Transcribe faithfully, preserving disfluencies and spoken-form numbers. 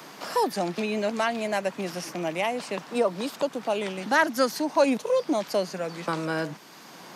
Chodzą i normalnie nawet nie zastanawiają się. I ognisko tu palili. Bardzo sucho i trudno, co zrobisz. Mamy